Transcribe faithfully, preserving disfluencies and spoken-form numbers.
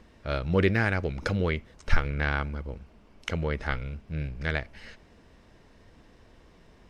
โมเดอร์นานะครับผมขโมยถังน้ำครับผมขโมยถังอืมนั่นแหละ